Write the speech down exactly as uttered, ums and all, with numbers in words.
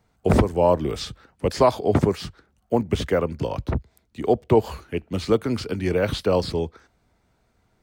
of verwaarloos, wat slagoffers onbeskermd laat. Die optog het mislukkings in die regstelsel